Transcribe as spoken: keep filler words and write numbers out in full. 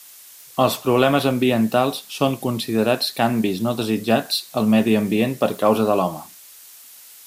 Els problemes ambientals són considerats canvis no desitjats al medi ambient per causa de l'home.